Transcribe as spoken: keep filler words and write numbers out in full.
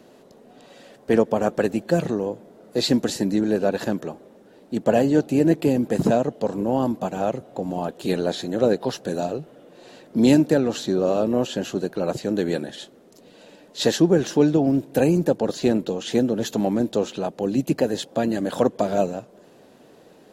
Pero para predicarlo es imprescindible dar ejemplo. Y para ello tiene que empezar por no amparar, como a quien la señora de Cospedal miente a los ciudadanos en su declaración de bienes. Se sube el sueldo un treinta por ciento, siendo en estos momentos la política de España mejor pagada,